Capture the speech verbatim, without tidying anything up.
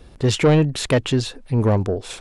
disjointed sketches and grumbles.